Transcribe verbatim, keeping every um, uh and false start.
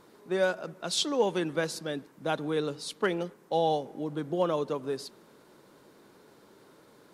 There are a slew of investment that will spring or will be born out of this.